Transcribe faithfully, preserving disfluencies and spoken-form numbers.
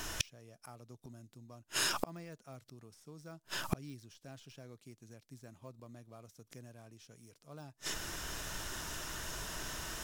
áll a dokumentumban, amelyet Arturo Souza, a Jézus Társasága kétezer-tizenhatban megválasztott generálisa írt alá,